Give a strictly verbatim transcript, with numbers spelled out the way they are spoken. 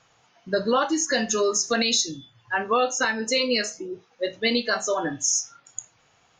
The glottis controls phonation and works simultaneously with many consonants.